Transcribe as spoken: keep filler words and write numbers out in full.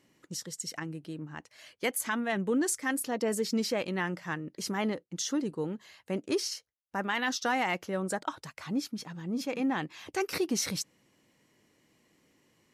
nicht richtig angegeben hat. Jetzt haben wir einen Bundeskanzler, der sich nicht erinnern kann. Ich meine, Entschuldigung, wenn ich bei meiner Steuererklärung sage, ach, da kann ich mich aber nicht erinnern, dann kriege ich richtig